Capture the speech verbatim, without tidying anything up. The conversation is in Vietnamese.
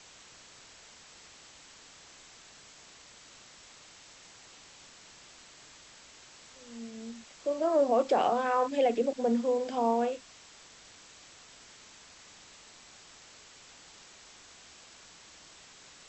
Ừm, Hương có người hỗ trợ không hay là chỉ một mình Hương thôi?